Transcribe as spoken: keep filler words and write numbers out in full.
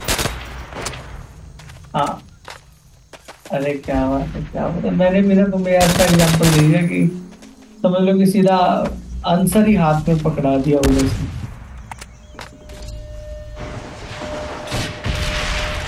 हाँ, अरे क्या बात है, क्या बात है। मैंने भी ना तुम्हें ऐसा एग्जांपल दिया कि समझ लो कि सीधा आंसर ही हाथ में पकड़ा दिया उधर से।